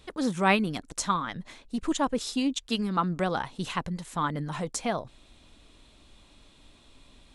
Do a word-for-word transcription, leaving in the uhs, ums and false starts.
It was raining at the time. He put up a huge gingham umbrella he happened to find in the hotel.